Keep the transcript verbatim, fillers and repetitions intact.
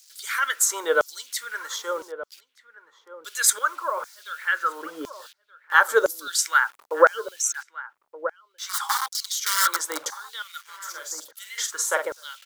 If you haven't seen it, I've linked to it in the show. But this one girl, Heather, has a lead after the first lap, around the second lap. She's holding strong as they turn down the horn as they finish the second lap.